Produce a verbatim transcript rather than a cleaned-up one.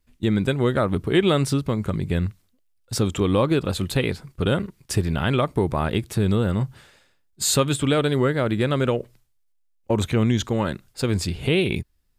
jamen den workout vil på et eller andet tidspunkt komme igen. Så hvis du har logget et resultat på den, til din egen logbog bare, ikke til noget andet, så hvis du laver den i workout igen om et år, og du skriver en ny score ind, så vil den sige, hey,